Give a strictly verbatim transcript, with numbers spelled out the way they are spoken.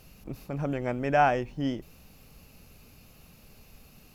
มันทำอย่างนั้นไม่ได้พี่